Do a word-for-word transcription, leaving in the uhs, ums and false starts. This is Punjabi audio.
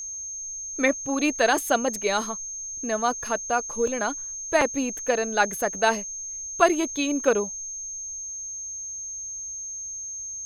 ਮੈਂ ਪੂਰੀ ਤਰ੍ਹਾਂ ਸਮਝ ਗਿਆ ਹਾਂ! ਨਵਾਂ ਖਾਤਾ ਖੋਲ੍ਹਣਾ ਭੈਭੀਤ ਕਰਨ ਲੱਗ ਸਕਦਾ ਹੈ, ਪਰ ਯਕੀਨ ਕਰੋ,